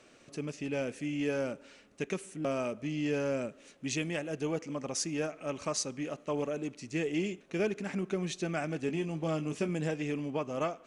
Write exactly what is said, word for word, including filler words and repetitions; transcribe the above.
متمثلة في تكفل بجميع الأدوات المدرسية الخاصة بالطور الابتدائي. كذلك نحن كمجتمع مدني نثمن هذه المبادرة.